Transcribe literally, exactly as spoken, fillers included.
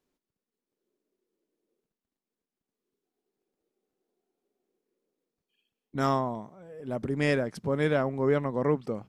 No, eh, la primera, exponer a un gobierno corrupto.